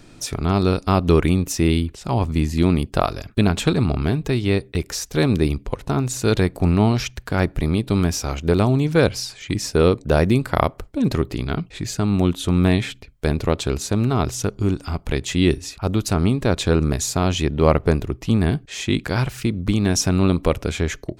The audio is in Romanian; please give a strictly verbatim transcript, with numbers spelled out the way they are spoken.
a dorinței sau a viziunii tale. În acele momente e extrem de important să recunoști că ai primit un mesaj de la univers și să dai din cap pentru tine și să mulțumești pentru acel semnal, să îl apreciezi. Adu-ți aminte, acel mesaj e doar pentru tine și că ar fi bine să nu îl împărtășești cu